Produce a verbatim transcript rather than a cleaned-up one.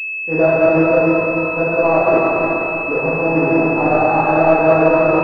إلى